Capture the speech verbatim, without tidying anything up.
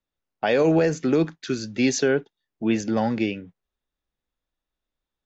I always looked to the desert with longing.